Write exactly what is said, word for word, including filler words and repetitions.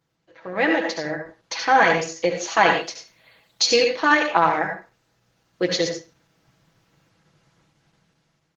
perimeter times its height, two pi r, which is